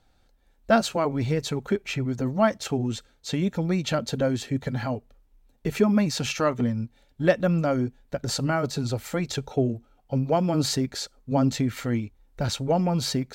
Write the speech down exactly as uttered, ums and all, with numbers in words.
That's why we're here to equip you with the right tools so you can reach out to those who can help. If your mates are struggling, let them know that the Samaritans are free to call on one one six, one two three. That's one one six,